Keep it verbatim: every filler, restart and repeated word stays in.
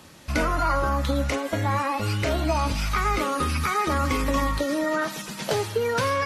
keep us alive, baby. I know, I know, I'm not giving you up. If you